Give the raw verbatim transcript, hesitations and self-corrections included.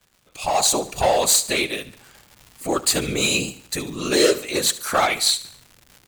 Apostle Paul stated, "For to me to live is Christ,